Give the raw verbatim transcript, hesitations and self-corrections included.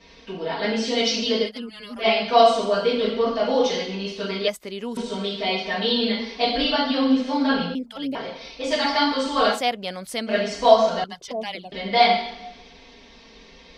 La missione civile dell'Unione Europea in Kosovo, ha detto il portavoce del ministro degli esteri russo Mikhail Kaminin, è priva di ogni fondamento legale e se dal canto suo la Serbia non sembra disposta ad accettare l'indipendente